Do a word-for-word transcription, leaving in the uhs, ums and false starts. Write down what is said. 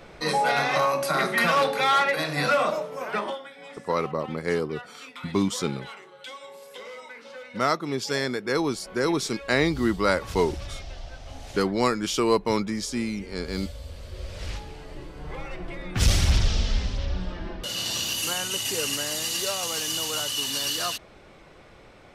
It's been a long time if you don't got it, look, the homie... The part about Mahala boosting them. Malcolm is saying that there was there was some angry black folks that wanted to show up on D C and, and man, look here, man. You already know what I do, man. Y'all